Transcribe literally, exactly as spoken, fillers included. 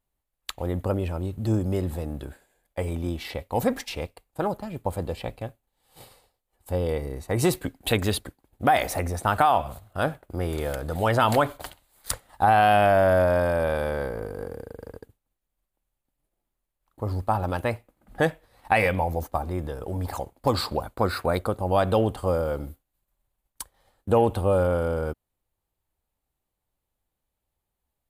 On est le premier janvier deux mille vingt-deux. Et les chèques. On fait plus de chèques. Ça fait longtemps que je n'ai pas fait de chèques. Hein? Ça fait... ça n'existe plus. Ça n'existe plus. Ben, ça existe encore, hein? Mais euh, de moins en moins. Euh... Quoi je vous parle le matin? Hein? Hey, bon, on va vous parler de Omicron. Pas le choix, pas le choix. Écoute, on va avoir d'autres... Euh, d'autres... Euh,